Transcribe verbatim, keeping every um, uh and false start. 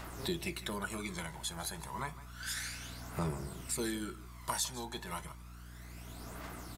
という適当な表現じゃないかもしれませんけどね、うん、そういうバッシングを受けてるわけだ。